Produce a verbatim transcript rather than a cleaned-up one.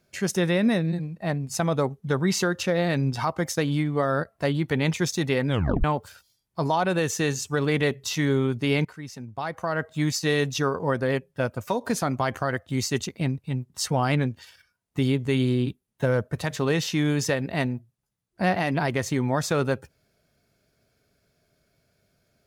interested in and, and some of the, the research and topics that you are, that you've been interested in. You know, a lot of this is related to the increase in byproduct usage or, or the, the, the focus on byproduct usage in, in swine and the, the, the potential issues and, and, and I guess even more so the